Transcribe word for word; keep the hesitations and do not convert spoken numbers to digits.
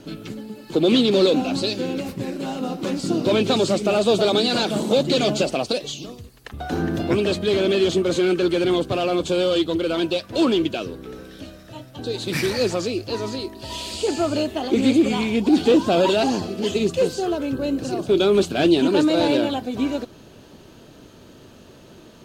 Como mínimo londas, ¿eh? Comenzamos hasta las dos de la mañana, joque noche hasta las tres. Con un despliegue de medios impresionante el que tenemos para la noche de hoy, concretamente un invitado. Sí, sí, sí, es así, es así. Qué pobreza la nuestra. Qué, qué, qué tristeza, ¿verdad? Qué tristeza. Qué sola me encuentro. Sí, no me extraña, no me extraña. El apellido que...